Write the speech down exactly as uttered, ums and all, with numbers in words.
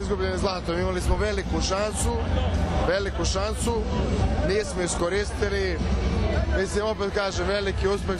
Izgubljeno zlato, imali smo veliku šansu, veliku šansu, nismo iskoristili, mislim, opet kažem, veliki uspeh